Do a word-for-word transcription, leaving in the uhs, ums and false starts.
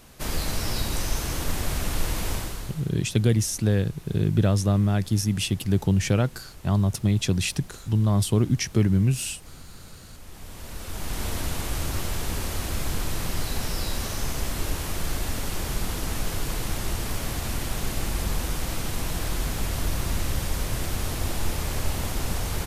İşte Galis'le birazdan merkezi bir şekilde konuşarak anlatmaya çalıştık. Bundan sonra üç bölümümüz